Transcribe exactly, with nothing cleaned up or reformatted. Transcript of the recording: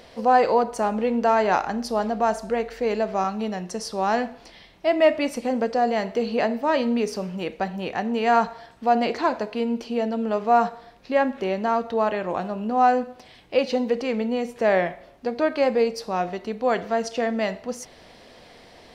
vai ot cham ring daya an chuan bus brake fail awangin an che swal M A P second battalion te hi an va in mi somhni pahni an nia wa nei thak takin thi anom lova hliam te naw tuare ro anom nual H N V T minister Doctor K B Chwa V T board vice chairman pus